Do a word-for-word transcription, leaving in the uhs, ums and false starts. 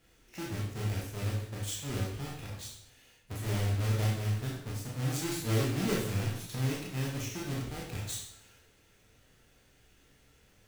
Thank you for that for Studio Podcast. If you want to know about my work, it's the easiest way we have found to make and distribute podcasts.